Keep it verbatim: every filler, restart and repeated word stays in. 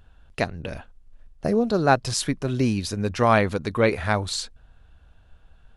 Gander. They want a lad to sweep the leaves in the drive at the great house.